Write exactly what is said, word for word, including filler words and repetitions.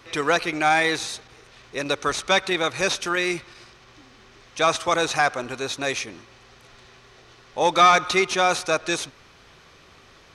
to recognize in the perspective of history just what has happened to this nation. Oh God, teach us that this